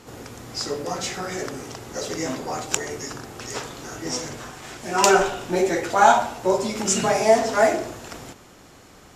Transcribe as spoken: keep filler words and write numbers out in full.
So watch her head move. That's what you have to watch for anything. And I'm going to make a clap. Both of you can see my hands, right?